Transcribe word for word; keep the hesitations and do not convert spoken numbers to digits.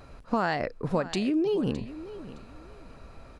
Why, what do you mean?